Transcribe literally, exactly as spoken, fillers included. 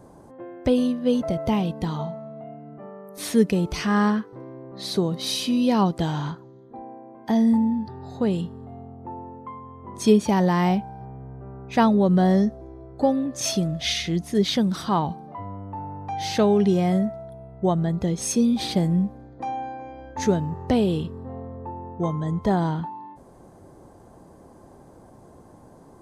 卑微的带导，赐给他所需要的恩惠。接下来，让我们恭请十字圣号，收敛我们的心神，准备我们的